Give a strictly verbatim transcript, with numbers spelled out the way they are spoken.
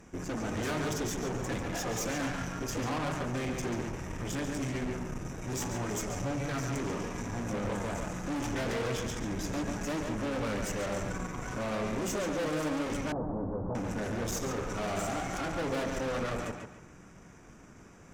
So many others to spoke things. So Sam, it's an honor for me to present to you this morning's hometown hero. Congratulations to you. Thank, thank you very much. Uh, uh, we should have got a little more responsible for home. Yes, sir. Uh, I, I go back far enough.